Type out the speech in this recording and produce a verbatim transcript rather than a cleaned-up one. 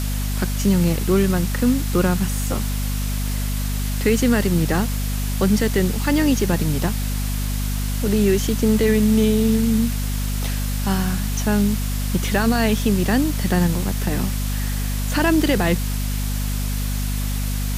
박진영의 놀 만큼 놀아봤어. 돼지 말입니다. 언제든 환영이지 말입니다. 우리 유시진 대위님, 아, 참 이 드라마의 힘이란 대단한 것 같아요. 사람들의 말